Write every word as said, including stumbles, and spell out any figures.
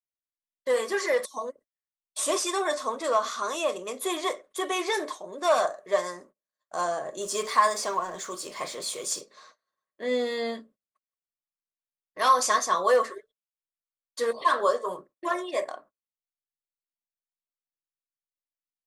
对，就是从学习都是从这个行业里面最认、最被认同的人，呃，以及他的相关的书籍开始学起。嗯，然后想想我有什么，就是看过那种专业的。